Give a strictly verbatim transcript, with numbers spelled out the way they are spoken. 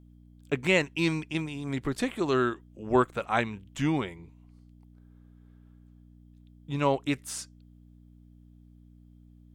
again, in, in, in the particular work that I'm doing, you know, it's,